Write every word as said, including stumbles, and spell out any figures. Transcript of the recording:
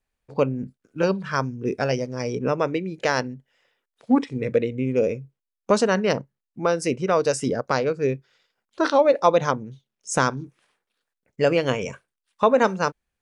คนเริ่มทำหรืออะไรยังไง แล้วมันไม่มีการพูดถึงในประเด็นนี้เลย เพราะฉะนั้นเนี่ย มัน สิ่งที่เราจะเสียไปก็คือ ถ้าเขาไป เอาไปทำซ้ำ แล้วยังไงอะ เขาไปทำซ้ำ